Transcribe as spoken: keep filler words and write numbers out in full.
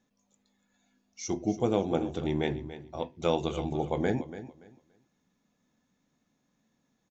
S'ocupa del manteniment, del desenvolupament